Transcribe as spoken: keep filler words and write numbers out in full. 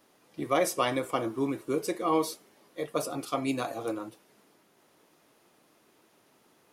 Die Weißweine fallen blumig-würzig aus, etwas an Traminer erinnernd.